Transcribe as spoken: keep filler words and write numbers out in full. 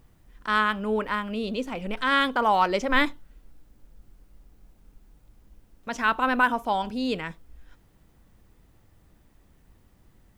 อ้างนู่นอ้างนี่นิสัยเธอเนี่ยอ้างตลอดเลยใช่ไหมมาเช้าป้าแม่บ้านเขาฟ้องพี่นะ